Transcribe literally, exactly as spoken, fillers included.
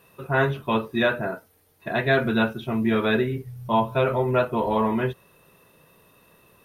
پنج خاصیت است که اگر به دستشان بیاوری تا آخر عمرت با آرامش